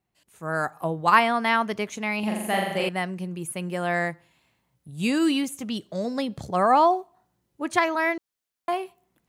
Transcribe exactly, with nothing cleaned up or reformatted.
For a while now, the dictionary has said they, them can be singular. You used to be only plural, which I learned today.